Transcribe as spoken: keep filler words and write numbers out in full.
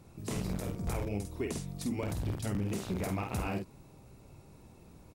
I won't quit. Too much determination got my eyes